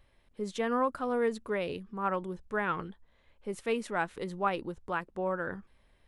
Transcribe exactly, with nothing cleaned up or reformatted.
His general color is gray, mottled with brown. His face ruff is white with black border.